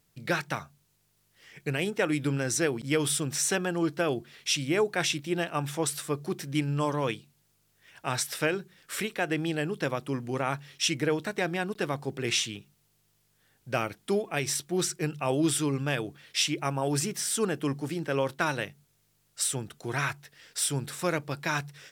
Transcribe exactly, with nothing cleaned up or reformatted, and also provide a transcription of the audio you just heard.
Gata! Înaintea lui Dumnezeu, eu sunt semenul tău și eu ca și tine am fost făcut din noroi. Astfel, frica de mine nu te va tulbura și greutatea mea nu te va copleși. Dar tu ai spus în auzul meu și am auzit sunetul cuvintelor tale. Sunt curat, sunt fără păcat,